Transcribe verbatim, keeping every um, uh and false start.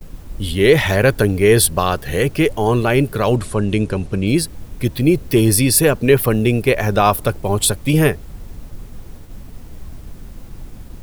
ये हैरत अंगेज बात है कि ऑनलाइन क्राउड फंडिंग कंपनीज कितनी तेजी से अपने फंडिंग के अहदाफ तक पहुंच सकती हैं।